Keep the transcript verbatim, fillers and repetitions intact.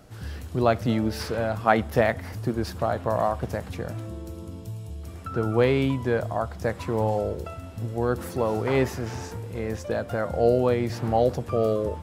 We like to use uh, high tech to describe our architecture. The way the architectural workflow is, is, is that there are always multiple